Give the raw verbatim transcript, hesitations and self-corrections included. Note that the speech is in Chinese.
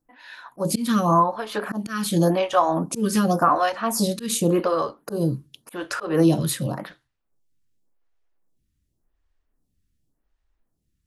我经常会去看大学的那种助教的岗位，他其实对学历都有都有就是特别的要求来着。